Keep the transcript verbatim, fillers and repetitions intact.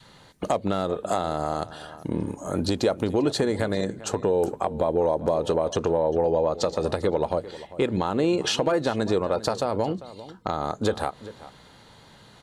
আপনার যেটি আপনি বলেছেন এখানে ছোট আব্বা বড় আব্বা বা ছোট বাবা বড় বাবা চাচা যেটাকে বলা হয়, এর মানে সবাই জানে যে ওনারা চাচা এবং জেঠা।